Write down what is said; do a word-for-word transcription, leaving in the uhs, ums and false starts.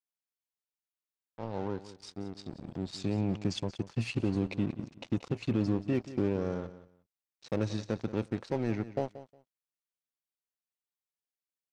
Ah ouais, c'est c'est- c'est- c'est une question qui est très philosophique, qui est très philosophique. Et, euh, ça nécessite un peu de réflexion, mais je pense